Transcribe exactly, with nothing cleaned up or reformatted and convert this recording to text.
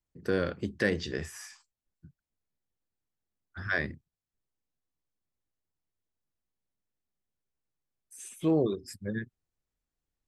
えっと、いち対いちです。はい。そうですね。